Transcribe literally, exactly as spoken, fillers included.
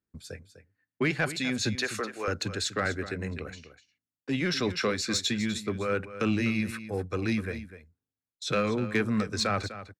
We have to use a different word to describe it in English. The usual choice is to use the word believe or believing. So, given that this article